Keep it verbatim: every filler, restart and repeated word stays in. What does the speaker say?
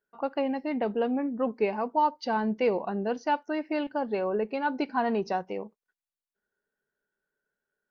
आपका कहीं न कहीं डेवलपमेंट रुक गया है, वो आप जानते हो, अंदर से आप तो ये फ़ील कर रहे हो, लेकिन आप दिखाना नहीं चाहते हो।